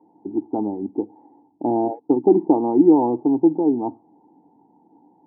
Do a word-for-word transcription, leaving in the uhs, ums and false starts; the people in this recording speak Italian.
giustamente. Eh, so- quali sono? Io sono sempre Ima.